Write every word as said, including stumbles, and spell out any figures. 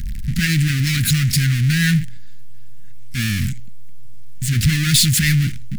page. We have a lot of content on there. Uh, for the pro wrestling fan,